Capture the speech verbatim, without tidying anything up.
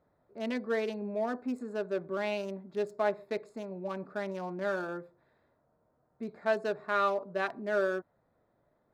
integrating more pieces of the brain just by fixing one cranial nerve because of how that nerve